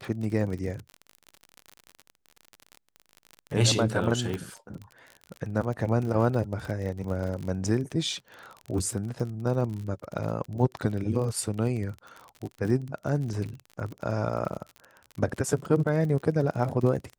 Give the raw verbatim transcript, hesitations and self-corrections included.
هتفيدني جامد يعني. ماشي، انما انت لو كمان شايف. انما كمان لو انا ما خ- يعني ما ما نزلتش واستنيت ان انا ما ابقى متقن اللغة الصينية وابتديت بقى انزل ابقى بكتسب خبرة يعني وكده، لا هاخد وقت